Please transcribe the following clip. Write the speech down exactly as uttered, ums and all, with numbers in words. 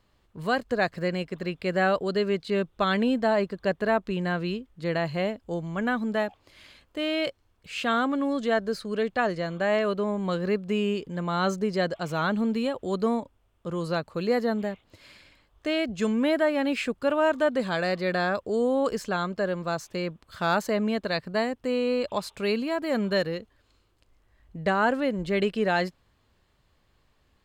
ਵਰਤ ਰੱਖਦੇ ਨੇ ਇੱਕ ਤਰੀਕੇ ਦਾ। ਉਹਦੇ ਵਿੱਚ ਪਾਣੀ ਦਾ ਇੱਕ ਕਤਰਾ ਪੀਣਾ ਵੀ ਜਿਹੜਾ ਹੈ ਉਹ ਮਨ੍ਹਾ ਹੁੰਦਾ ਹੈ। ਅਤੇ ਸ਼ਾਮ ਨੂੰ ਜਦ ਸੂਰਜ ਢਲ ਜਾਂਦਾ ਹੈ, ਉਦੋਂ ਮਗਰਿਬ ਦੀ ਨਮਾਜ਼ ਦੀ ਜਦ ਅਜ਼ਾਨ ਹੁੰਦੀ ਹੈ, ਉਦੋਂ ਰੋਜ਼ਾ ਖੋਲ੍ਹਿਆ ਜਾਂਦਾ। ਅਤੇ ਜੁੰਮੇ ਦਾ ਯਾਨੀ ਸ਼ੁੱਕਰਵਾਰ ਦਾ ਦਿਹਾੜਾ ਜਿਹੜਾ ਉਹ ਇਸਲਾਮ ਧਰਮ ਵਾਸਤੇ ਖਾਸ ਅਹਿਮੀਅਤ ਰੱਖਦਾ ਹੈ। ਅਤੇ ਆਸਟ੍ਰੇਲੀਆ ਦੇ ਅੰਦਰ ਡਾਰਵਿਨ ਜਿਹੜੀ ਕਿ ਰਾਜ